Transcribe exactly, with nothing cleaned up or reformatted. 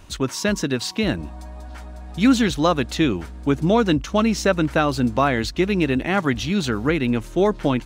with sensitive skin. Users love it too, with more than twenty-seven thousand buyers giving it an average user rating of four point